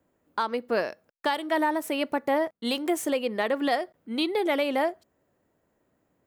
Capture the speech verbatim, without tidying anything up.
அமைப்பு. கருங்கலால செய்யப்பட்ட லிங்க சிலையின் நடுவுல நின்ன நிலையில